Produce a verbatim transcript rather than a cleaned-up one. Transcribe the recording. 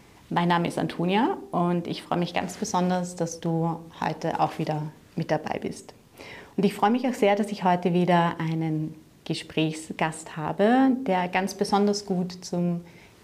Mein Name ist Antonia und ich freue mich ganz besonders, dass du heute auch wieder mit dabei bist. Und ich freue mich auch sehr, dass ich heute wieder einen Gesprächsgast habe, der ganz besonders gut zum